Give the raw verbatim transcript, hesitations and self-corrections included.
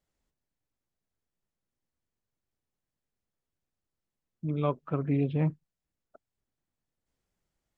Lock कर दीजिए।